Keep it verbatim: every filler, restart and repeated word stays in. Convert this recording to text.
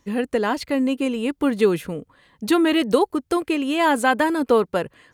گھر تلاش کرنے کے لیے پرجوش ہوں جو میرے دو کتوں کے لیے آزادانہ طور پر